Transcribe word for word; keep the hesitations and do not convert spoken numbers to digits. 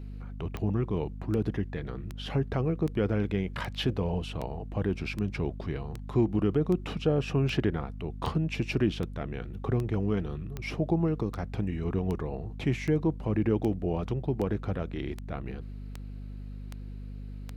또 돈을 그 불러드릴 때는 설탕을 그 몇 알갱이 같이 넣어서 버려주시면 좋고요. 그 무렵에 그 투자 손실이나 또 큰 지출이 있었다면 그런 경우에는 소금을 그 같은 요령으로 티슈에 그 버리려고 모아둔 그 머리카락이 있다면